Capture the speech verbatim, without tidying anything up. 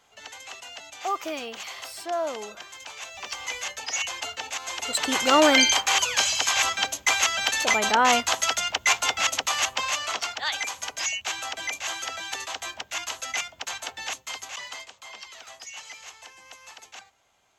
Okay, so just keep going until I die.